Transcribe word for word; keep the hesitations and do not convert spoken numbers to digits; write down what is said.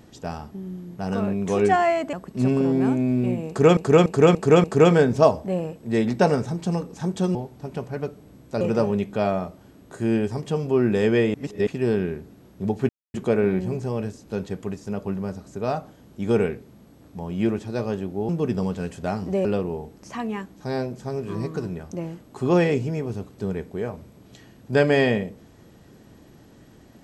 라는 걸 투자에 대한 그쵸 음, 그러면 예. 그럼 그럼 그럼 그럼 그러면서 네. 이제 일단은 삼천억 삼천 삼천팔백 달 네. 그러다 보니까 그 삼천 불 내외의 피를 목표 주가를 음. 형성을 했었던 제프리스나 골드만삭스가 이거를 뭐 이유를 찾아가지고 천 불이 넘었잖아요 주당 네. 달러로 상향 상향 상향 아. 했거든요. 네. 그거에 힘입어서 급등을 했고요. 그다음에